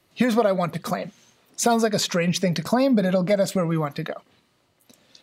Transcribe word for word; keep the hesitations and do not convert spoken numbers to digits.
Here's what I want to claim. Sounds like a strange thing to claim, but it'll get us where we want to go.